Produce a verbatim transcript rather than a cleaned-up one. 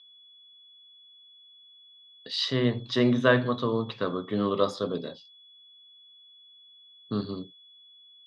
Şeyin, Cengiz Aytmatov'un kitabı Gün Olur Asra Bedel. Hı hı.